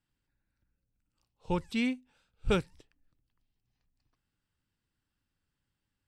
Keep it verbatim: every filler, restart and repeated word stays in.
hotti, hut.